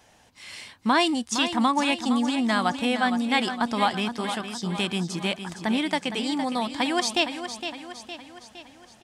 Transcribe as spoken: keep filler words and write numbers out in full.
毎日卵焼きにウインナーは定番になり、あとは冷凍食品でレンジで温めるだけでいいものを多用して